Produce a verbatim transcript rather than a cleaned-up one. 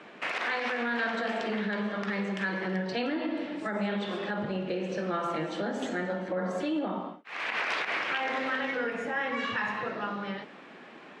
Hi everyone, I'm Justine Hunt from Heinz and Hunt Entertainment. We're a management company based in Los Angeles, and I look forward to seeing you all. Hi everyone, I'm Marissa. I'm the Passport Mom Manager.